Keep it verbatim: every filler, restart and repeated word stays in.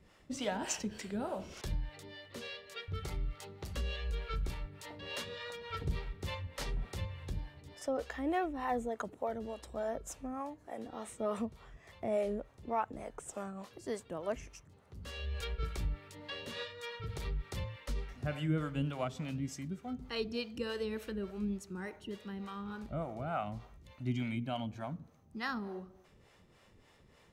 Enthusiastic to go. So it kind of has like a portable toilet smell and also a rotten egg smell. This is delicious. Have you ever been to Washington, D C before? I did go there for the Women's March with my mom. Oh, wow. Did you meet Donald Trump? No.